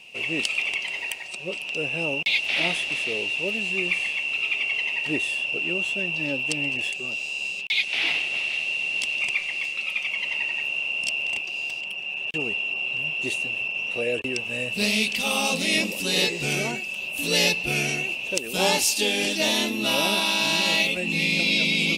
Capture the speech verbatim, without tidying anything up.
This. What the hell? Ask yourselves, what is this? This, what you're seeing now doing this way. Joy, distant cloud here and there. They call him Flipper, Flipper, faster than lightning.